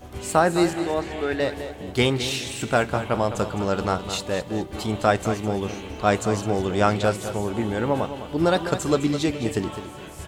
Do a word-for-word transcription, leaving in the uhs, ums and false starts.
Sideways Duos böyle genç süper kahraman takımlarına, işte bu Teen Titans mı olur, Titans mı olur, Young Justice mı olur bilmiyorum ama bunlara katılabilecek nitelikte